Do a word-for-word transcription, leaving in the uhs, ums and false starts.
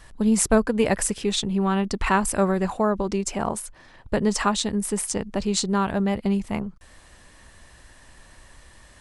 When he spoke of the execution, he wanted to pass over the horrible details, but Natasha insisted that he should not omit anything.